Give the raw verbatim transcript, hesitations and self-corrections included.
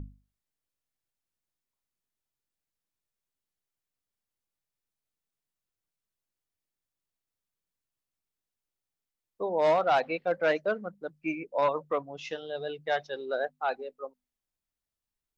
तो और आगे का ट्राई कर, मतलब कि और प्रमोशन लेवल क्या चल रहा है आगे।